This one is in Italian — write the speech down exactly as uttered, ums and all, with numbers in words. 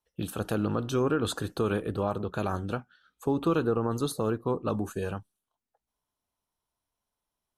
Il fratello maggiore, lo scrittore Edoardo Calandra, fu autore del romanzo storico "La bufera".